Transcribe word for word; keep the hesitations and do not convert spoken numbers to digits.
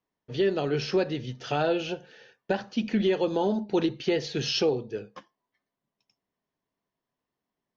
vient dans le choix des vitrages, particulièrement pour les pièces chaudes.